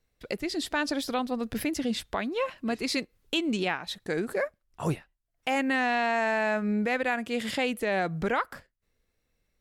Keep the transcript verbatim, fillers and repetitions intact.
Het is een Spaans restaurant, want het bevindt zich in Spanje. Maar het is een Indiase keuken. Oh ja. En uh, we hebben daar een keer gegeten brak.